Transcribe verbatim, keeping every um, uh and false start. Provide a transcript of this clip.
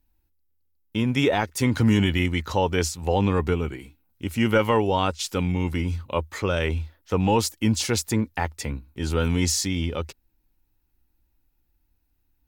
In the acting community, we call this vulnerability. If you've ever watched a movie or play, the most interesting acting is when we see a